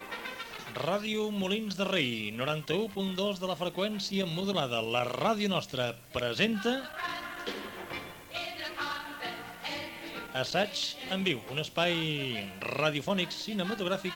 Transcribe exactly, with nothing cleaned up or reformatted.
Ràdio Molins de Rei, noranta-u punt dos de la freqüència modulada. La ràdio nostra presenta Assaig en viu, un espai radiofònic cinematogràfic